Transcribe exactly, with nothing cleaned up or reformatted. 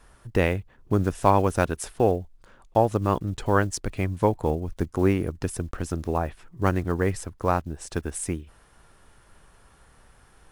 day, when the thaw was at its full, all the mountain torrents became vocal with the glee of disimprisoned life running a race of gladness to the sea.